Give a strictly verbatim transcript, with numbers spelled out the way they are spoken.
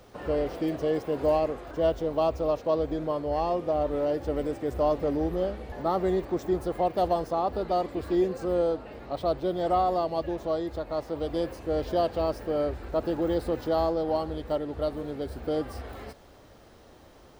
Că știința este doar ceea ce învață la școală din manual, dar aici vedeți că este o altă lume. N-am venit cu știință foarte avansată, dar cu știință așa generală am adus-o aici ca să vedeți că și această categorie socială, oamenii care lucrează în universități,